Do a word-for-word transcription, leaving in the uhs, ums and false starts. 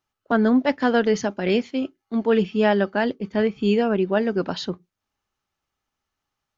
Cuando un pescador desaparece, un policía local está decidido a averiguar lo que pasó.